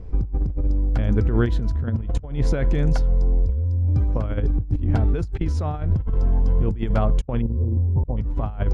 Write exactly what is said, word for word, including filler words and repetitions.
and the duration is currently twenty seconds. But if you have this piece on, you'll be about twenty-eight point five